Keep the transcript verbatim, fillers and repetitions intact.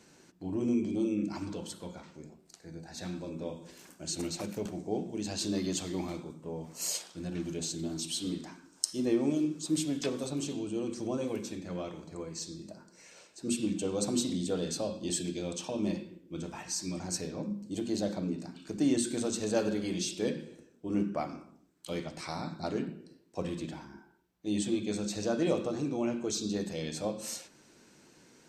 모르는 분은 아무도 없을 것 같고요. 그래도 다시 한 번 더 말씀을 살펴보고 우리 자신에게 적용하고 또 은혜를 누렸으면 싶습니다. 이 내용은 삼십일 절부터 삼십오 절은 두 번에 걸친 대화로 되어 있습니다. 삼십일 절과 삼십이 절에서 예수님께서 처음에 먼저 말씀을 하세요. 이렇게 시작합니다. 그때 예수께서 제자들에게 이르시되 오늘 밤 너희가 다 나를 버리리라. 예수님께서 제자들이 어떤 행동을 할 것인지에 대해서